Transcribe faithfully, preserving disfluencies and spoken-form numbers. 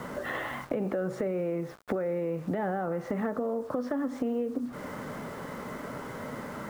Entonces, pues nada, a veces hago cosas así